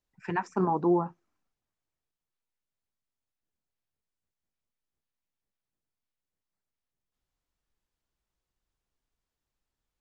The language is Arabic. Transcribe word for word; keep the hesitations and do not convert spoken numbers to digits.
في نفس الموضوع.